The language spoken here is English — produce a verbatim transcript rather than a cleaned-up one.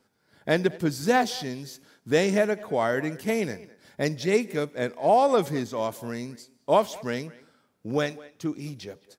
and the possessions they had acquired in Canaan. And Jacob and all of his offerings, offspring went to Egypt.